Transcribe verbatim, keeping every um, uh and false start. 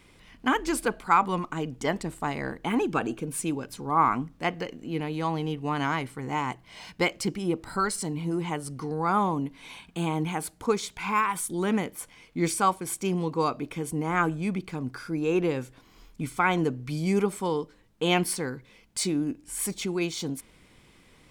Not just a problem identifier. Anybody can see what's wrong. That, you know, you only need one eye for that. But to be a person who has grown and has pushed past limits, your self-esteem will go up because now you become creative. You find the beautiful answer to situations.